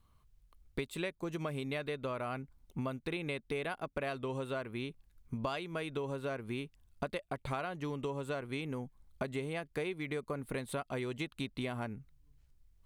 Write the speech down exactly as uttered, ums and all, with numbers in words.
ਪਿਛਲੇ ਕੁਝ ਮਹੀਨਿਆਂ ਦੇ ਦੌਰਾਨ, ਮੰਤਰੀ ਨੇ ਤੇਰਾਂ ਅਪ੍ਰੈਲ ਦੋ ਹਜ਼ਾਰ ਵੀਹ, ਬਾਈ ਮਈ ਦੋ ਹਜ਼ਾਰ ਵੀਹ ਅਤੇ ਅਠਾਰਾਂ ਜੂਨ ਦੋ ਹਜ਼ਾਰ ਵੀਹ ਨੂੰ ਅਜਿਹੀਆਂ ਕਈ ਵੀਡੀਓ ਕਾਨਫਰੰਸਾਂ ਆਯੋਜਿਤ ਕੀਤੀਆਂ ਹਨ।